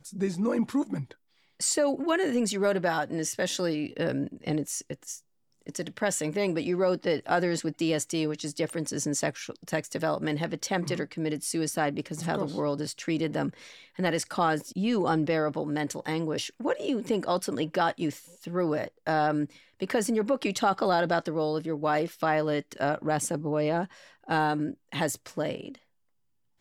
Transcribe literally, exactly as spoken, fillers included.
There's no improvement. So one of the things you wrote about, and especially, um, and it's it's it's a depressing thing, but you wrote that others with D S D, which is differences in sexual sex development, have attempted mm-hmm. or committed suicide because of, of how course. the world has treated them, and that has caused you unbearable mental anguish. What do you think ultimately got you through it? Um, because in your book, you talk a lot about the role of your wife, Violet uh, Rasaboya, um, has played.